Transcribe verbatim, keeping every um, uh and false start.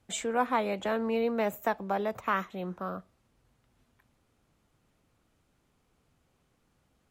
شور و هیجان میریم به استقبال تحریم ها.